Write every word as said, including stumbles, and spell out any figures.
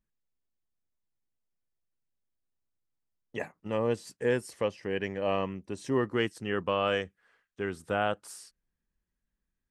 Yeah, no, it's it's frustrating. Um, the sewer grates nearby. There's that.